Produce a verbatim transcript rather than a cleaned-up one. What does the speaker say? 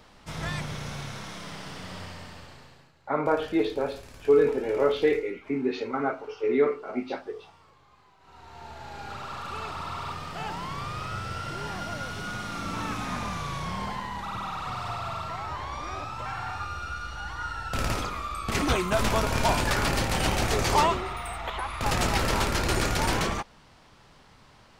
Ambas fiestas suelen celebrarse el fin de semana posterior a dicha fecha.